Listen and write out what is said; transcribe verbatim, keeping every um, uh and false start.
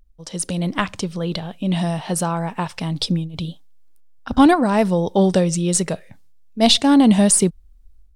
has been an active leader in her Hazara Afghan community. Upon arrival all those years ago, Meshkan and her siblings